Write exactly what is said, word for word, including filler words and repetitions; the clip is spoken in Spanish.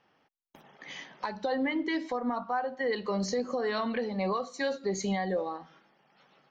Actualmente forma parte del Consejo de Hombres de Negocios de Sinaloa.